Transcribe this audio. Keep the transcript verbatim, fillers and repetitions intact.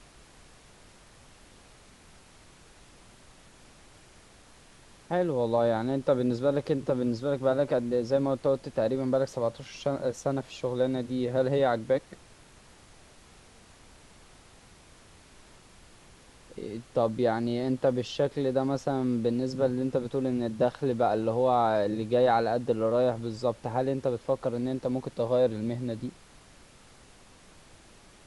حلو والله. يعني انت بالنسبة لك انت بالنسبة لك بقالك قد زي ما انت قلت تقريبا بقالك سبعتاشر شن- سنة في الشغلانة دي، هل هي عاجباك؟ إيه، طب يعني انت بالشكل ده مثلا بالنسبة اللي انت بتقول ان الدخل بقى اللي هو اللي جاي على قد اللي رايح بالظبط، هل انت بتفكر ان انت ممكن تغير المهنة دي؟